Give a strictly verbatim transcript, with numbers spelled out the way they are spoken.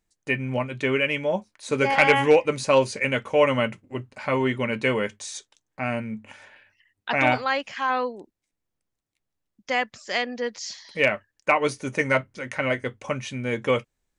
didn't want to do it anymore. So they yeah. kind of wrote themselves in a corner and went, how are we going to do it? And I don't uh, like how Debs ended. Yeah, that was the thing that kind of like a punch in the gut.